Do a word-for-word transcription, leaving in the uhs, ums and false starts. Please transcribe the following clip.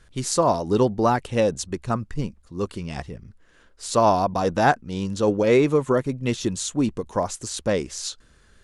He saw little black heads become pink looking at him, saw by that means a wave of recognition sweep across the space.